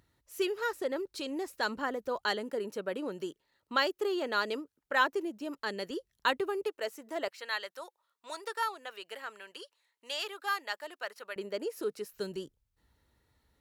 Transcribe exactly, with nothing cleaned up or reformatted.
సింహాసనం చిన్న స్తంభాలతో అలంకరించబడి ఉంది, మైత్రేయ నాణెం ప్రాతినిధ్యం అన్నది అటువంటి ప్రసిద్ధ లక్షణాలతో ముందుగా ఉన్న విగ్రహం నుండి నేరుగా నకలు పరచబడిందని సూచిస్తుంది.